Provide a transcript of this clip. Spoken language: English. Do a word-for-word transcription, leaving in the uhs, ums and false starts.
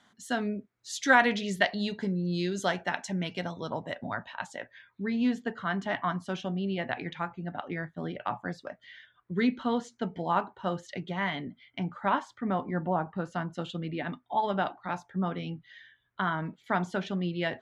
some strategies that you can use like that to make it a little bit more passive. Reuse the content on social media that you're talking about your affiliate offers with. Repost the blog post again and cross promote your blog posts on social media. I'm all about cross promoting um, from social media